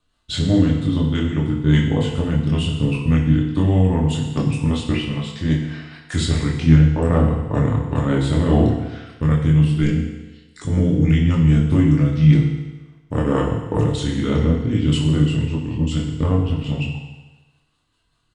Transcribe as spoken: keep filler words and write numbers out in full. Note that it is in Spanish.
Ese momento es donde lo que te digo, básicamente nos sentamos con el director o nos sentamos con las personas que, que se requieren para, para, para esa labor, para que nos den como un lineamiento y una guía para, para seguir adelante, y ya sobre eso nosotros nos sentamos, empezamos a